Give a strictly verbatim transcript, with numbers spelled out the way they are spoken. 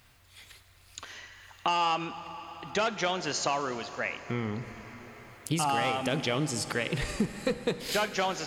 Um, Doug Jones's Saru was great. Mm. He's great. Um, Doug Jones is great. Doug Jones is